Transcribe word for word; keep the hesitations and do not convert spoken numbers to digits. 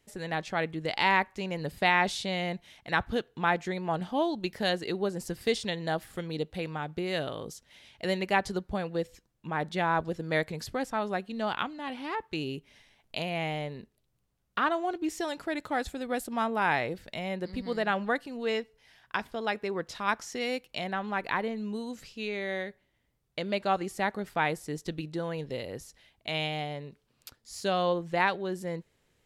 And then I try to do the acting and the fashion, and I put my dream on hold because it wasn't sufficient enough for me to pay my bills. And then it got to the point with my job with American Express. I was like, you know, I'm not happy, and I don't want to be selling credit cards for the rest of my life. And the mm-hmm. people that I'm working with, I felt like they were toxic, and I'm like, I didn't move here and make all these sacrifices to be doing this. And so that was in